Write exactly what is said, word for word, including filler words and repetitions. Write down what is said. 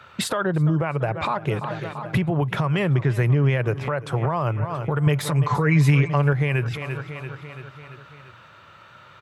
he started to move out of that pocket, people would come in because they knew he had a threat to run or to make some crazy underhanded